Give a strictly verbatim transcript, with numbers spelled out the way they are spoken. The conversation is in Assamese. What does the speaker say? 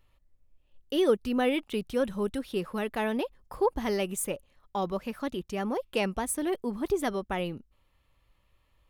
এই অতিমাৰীৰ তৃতীয় ঢৌটো শেষ হোৱাৰ কাৰণে খুব ভাল লাগিছে। অৱশেষত এতিয়া মই কেম্পাছলৈ উভতি যাব পাৰিম।